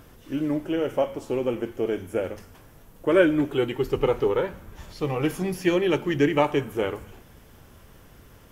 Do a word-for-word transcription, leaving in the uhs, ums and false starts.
Il nucleo è fatto solo dal vettore zero. Qual è il nucleo di questo operatore? Sono le funzioni la cui derivata è zero.